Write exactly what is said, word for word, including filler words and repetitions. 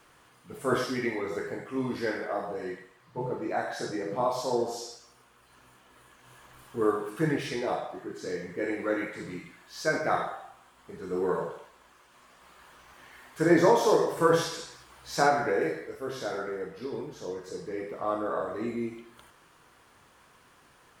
The first reading was the conclusion of the book of the Acts of the Apostles. We're finishing up, you could say, and getting ready to be sent out into the world. Today's also first Saturday, the first Saturday of June, so it's a day to honor Our Lady.